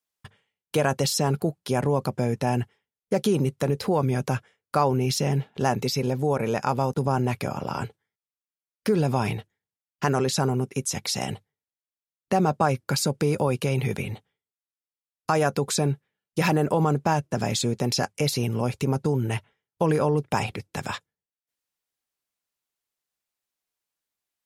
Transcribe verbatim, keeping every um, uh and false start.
kerätessään kukkia ruokapöytään ja kiinnittänyt huomiota kauniiseen läntisille vuorille avautuvaan näköalaan. Kyllä vain, hän oli sanonut itsekseen. Tämä paikka sopii oikein hyvin. Ajatuksen ja hänen oman päättäväisyytensä esiin loihtima tunne oli ollut päihdyttävä.